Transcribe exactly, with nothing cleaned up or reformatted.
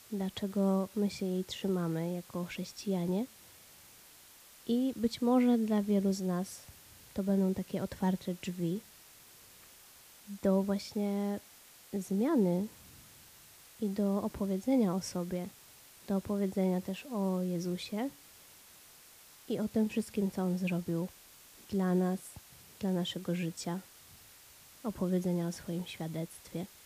dlaczego my się jej trzymamy jako chrześcijanie. I być może dla wielu z nas to będą takie otwarte drzwi do właśnie zmiany i do opowiedzenia o sobie, do opowiedzenia też o Jezusie i o tym wszystkim, co On zrobił dla nas, dla naszego życia, opowiedzenia o swoim świadectwie.